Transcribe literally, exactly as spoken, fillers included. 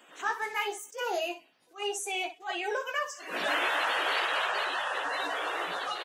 have a nice day, we say, what are you looking at?